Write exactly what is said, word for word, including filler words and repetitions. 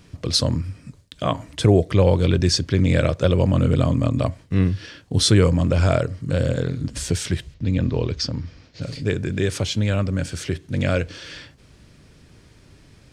som ja, tråklag eller disciplinerat eller vad man nu vill använda. Mm. Och så gör man det här med förflyttningen då liksom. Det, det, det är fascinerande med förflyttningar.